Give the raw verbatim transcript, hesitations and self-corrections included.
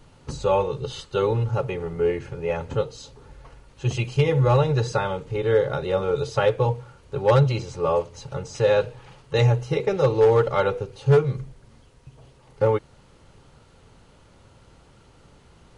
and saw that the stone had been removed from the entrance. So she came running to Simon Peter and the other disciple, the one Jesus loved, and said, "They have taken the Lord out of the tomb, and we